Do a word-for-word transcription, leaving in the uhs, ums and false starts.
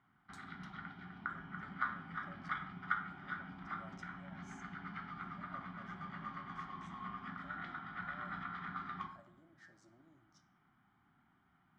Hariyo emishozi mingi.